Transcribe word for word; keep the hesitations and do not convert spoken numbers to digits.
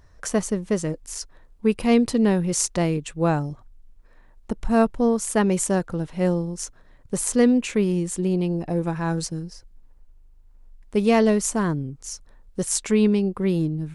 Successive visits, we came to know his stage well. The purple semicircle of hills, the slim trees leaning over houses, the yellow sands, the streaming green of